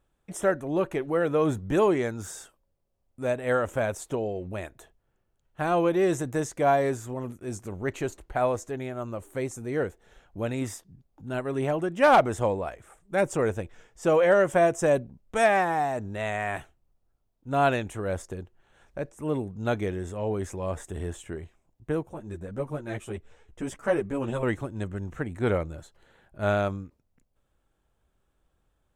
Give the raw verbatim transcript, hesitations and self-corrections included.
start to look at where those billions that Arafat stole went. How it is that this guy is one of is the richest Palestinian on the face of the earth when he's not really held a job his whole life. That sort of thing. So Arafat said, "Bah, nah, not interested." That little nugget is always lost to history. Bill Clinton did that. Bill Clinton actually, to his credit, Bill and Hillary Clinton have been pretty good on this. Um,